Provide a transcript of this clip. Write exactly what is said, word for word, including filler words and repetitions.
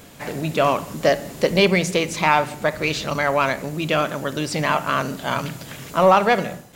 We don't, that, that neighboring states have recreational marijuana and we don't, and we're losing out on, um, on a lot of revenue.